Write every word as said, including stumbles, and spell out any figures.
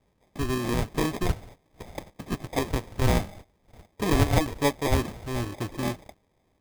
to the uh, paper.